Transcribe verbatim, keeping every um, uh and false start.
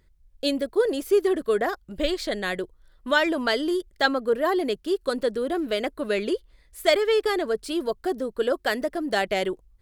ఇందుకు నిశీధుడు కూడా భేష్ అన్నాడు. వాళ్ళు మళ్లీ తమ గుర్రాలనెక్కి కొంతదూరం వెనక్కు వెళ్లి శరవేగాన వచ్చి ఒక్క దూకులో కందకం దాటారు.